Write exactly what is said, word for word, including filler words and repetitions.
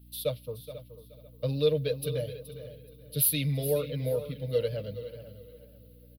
suffer a little bit today to see more and more people go to heaven.